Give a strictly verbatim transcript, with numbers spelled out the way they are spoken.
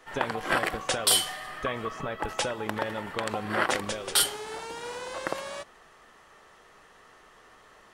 Dangle sniper celly, dangle sniper celly, man, I'm gonna make a melody.